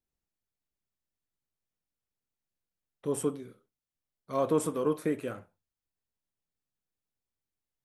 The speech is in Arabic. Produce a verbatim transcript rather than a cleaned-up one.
تقصد اه تقصد عروض فيك يعني.